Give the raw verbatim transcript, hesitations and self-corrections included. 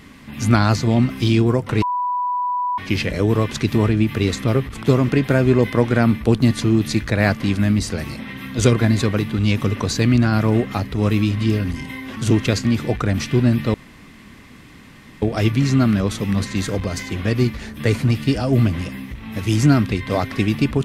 s názvom Eurocre, čiže Európsky tvorivý priestor, v ktorom pripravilo program podnecujúci kreatívne myslenie. Zorganizovali tu niekoľko seminárov a tvorivých dielní. Zúčastných okrem študentov aj významné osobnosti z oblasti vedy, techniky a umenia. Význam tejto aktivity